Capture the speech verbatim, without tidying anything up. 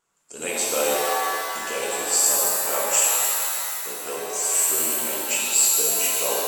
The next day he gave his son a pouch that held three inches Spanish gold.